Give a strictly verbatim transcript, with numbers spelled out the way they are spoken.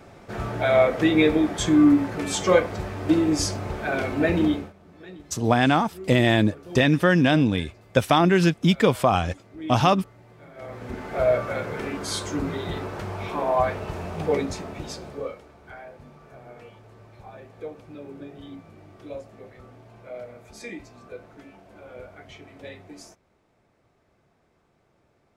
Uh, being able to construct these uh, many, many... Lanoff and Denver Nunley, the founders of EcoFi, a hub... Uh, uh, an extremely high quality piece of work. And uh, I don't know many glass blowing uh, facilities that could uh, actually make this